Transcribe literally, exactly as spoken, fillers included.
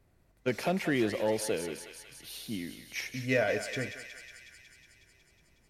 The country is also huge. Yeah, it's just...